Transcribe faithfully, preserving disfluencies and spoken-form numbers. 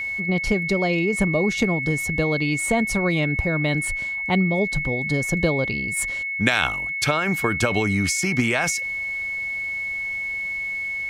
cognitive delays, emotional disabilities, sensory impairments, and multiple disabilities. Now, time for W C B S